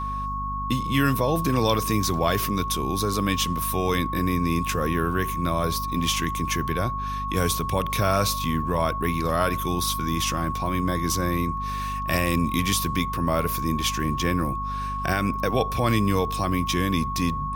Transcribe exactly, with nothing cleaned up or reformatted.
You're involved in a lot of things away from the tools. As I mentioned before and in the intro, you're a recognised industry contributor. You host a podcast, you write regular articles for the Australian Plumbing magazine, and you're just a big promoter for the industry in general. Um, at what point in your plumbing journey did